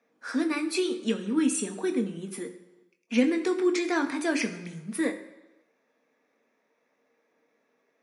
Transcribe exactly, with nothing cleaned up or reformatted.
河南郡有一位贤惠的女子，人们都不知道她叫什么名字。